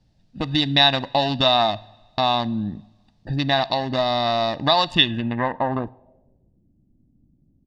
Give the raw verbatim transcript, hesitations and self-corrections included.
but the amount of older, um, because the amount of older relatives and the older